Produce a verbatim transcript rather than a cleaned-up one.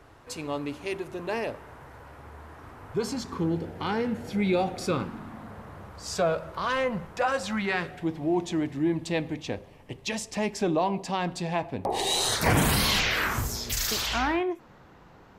on the head of the nail. This is called iron three oxide. So iron does react with water at room temperature. It just takes a long time to happen. The iron